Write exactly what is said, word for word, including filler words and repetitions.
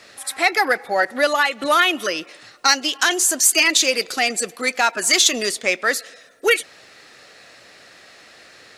PEGA report rely blindly on the unsubstantiated claims of Greek opposition newspapers, which